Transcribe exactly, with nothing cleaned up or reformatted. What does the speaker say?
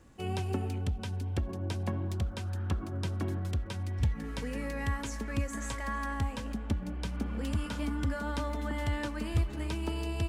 Free as the sky, we can go where we please.